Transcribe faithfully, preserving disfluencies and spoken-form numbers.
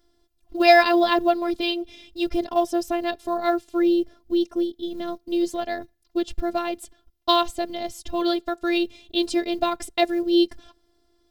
where I will add one more thing. You can also sign up for our free weekly email newsletter, which provides awesomeness totally for free into your inbox every week.